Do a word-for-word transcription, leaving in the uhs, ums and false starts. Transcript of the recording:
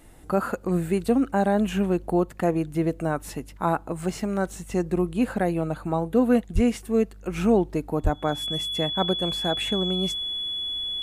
Введен оранжевый код ковид девятнадцать, а в восемнадцати других районах Молдовы действует желтый код опасности. Об этом сообщило Министерство